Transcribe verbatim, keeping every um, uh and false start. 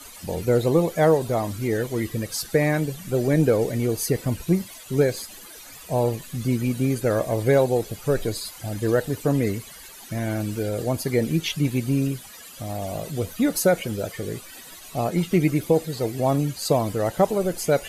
There's a little arrow down here where you can expand the window and you'll see a complete list of D V Ds that are available to purchase uh, directly from me. And uh, once again, each D V D, uh, with few exceptions actually, uh, each D V D focuses on one song. There are a couple of exceptions